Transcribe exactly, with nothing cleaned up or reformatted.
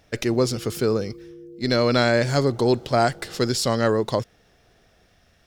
Like, it wasn't fulfilling, you know, and I have a gold plaque for this song I wrote called